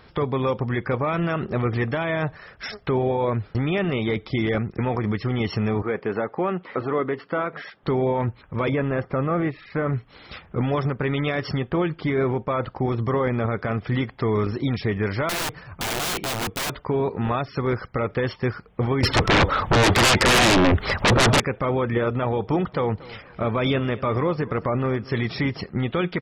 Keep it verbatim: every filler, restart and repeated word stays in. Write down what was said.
што было апублікавана, выглядае, што змены, якія могуць быць унесены ў гэты закон, зробяць так, што ваеннае становішча можна прымяняць не толькі ў выпадку узброенага канфлікту з іншай дзяржавай, але і ў выпадку масавых пратэстных выступаў унутры краіны. Напрыклад, паводле аднаго пунктаў ваеннай пагрозай прапануецца лічыць не толькі